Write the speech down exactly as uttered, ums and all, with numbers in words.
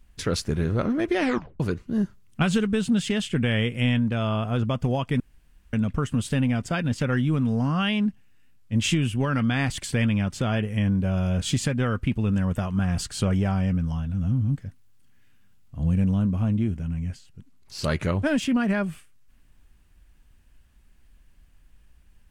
interested. Maybe I heard of it. Eh. I was at a business yesterday, and uh, I was about to walk in, and a person was standing outside, and I said, "Are you in line?" And she was wearing a mask standing outside, and uh, she said there are people in there without masks. So, yeah, I am in line. I know, oh, okay. I'll wait in line behind you then, I guess. But, Psycho. Eh, she might have...